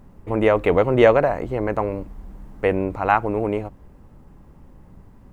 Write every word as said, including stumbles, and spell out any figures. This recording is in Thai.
คนเดียวเก็บไว้คนเดียวก็ได้ที่ไม่ต้องเป็นภาระคนนู้นคนนี้ครับ